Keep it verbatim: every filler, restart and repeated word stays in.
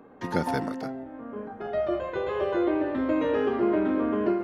θέματα.